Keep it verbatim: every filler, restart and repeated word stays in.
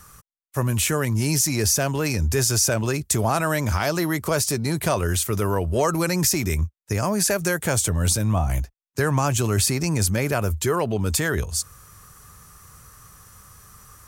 From ensuring easy assembly and disassembly to honoring highly requested new colors for their award-winning seating, they always have their customers in mind. Their modular seating is made out of durable materials,